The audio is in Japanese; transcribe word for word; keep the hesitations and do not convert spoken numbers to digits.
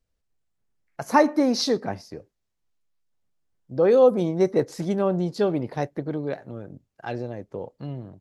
最低いっしゅうかん必要。土曜日に出て次の日曜日に帰ってくるぐらいのあれじゃないと、うん。